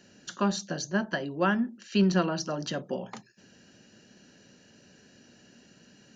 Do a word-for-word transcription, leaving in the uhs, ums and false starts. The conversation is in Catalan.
les costes de Taiwan fins a les del Japó.